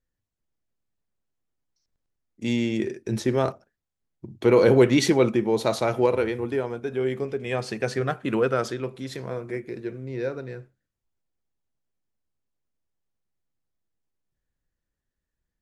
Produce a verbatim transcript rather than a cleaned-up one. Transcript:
Y encima, pero es buenísimo el tipo, o sea, sabe jugar re bien. Últimamente yo vi contenido así, casi unas piruetas así loquísimas, que, que yo ni idea tenía.